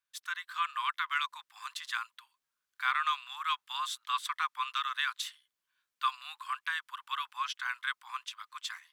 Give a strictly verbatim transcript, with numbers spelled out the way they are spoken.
ପାଞ୍ଚ ତାରିଖ ନଅଟା ବେଳକୁ ପହଞ୍ଚି ଯାଆନ୍ତୁ, କାରଣ ମୋର ବସ୍ ଦଶଟା ପନ୍ଦରରେ ଅଛି, ତ ମୁଁ ଘଣ୍ଟାଏ ପୂର୍ବରୁ ବସ୍ ଷ୍ଟାଣ୍ଡରେ ପହଞ୍ଚିବାକୁ ଚାହେଁ।